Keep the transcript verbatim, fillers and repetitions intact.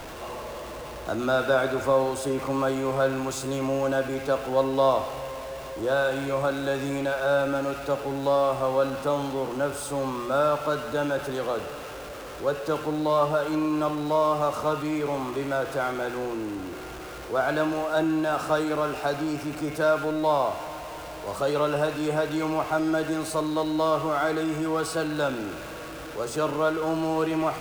أما بعد، فأوصيكم أيها المسلمون بتقوى الله. يا أيها الذين آمنوا اتقوا الله ولتنظر نفس ما قدمت لغد، واتقوا الله إن الله خبير بما تعملون. واعلموا أن خير الحديث كتاب الله، وخير الهدي هدي محمد صلى الله عليه وسلم، وشر الأمور محدثاتها